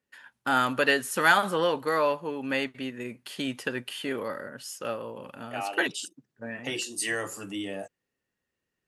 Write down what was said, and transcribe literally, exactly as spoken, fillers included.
Um, but it surrounds a little girl who may be the key to the cure. So uh, it's pretty. Patient zero for the uh,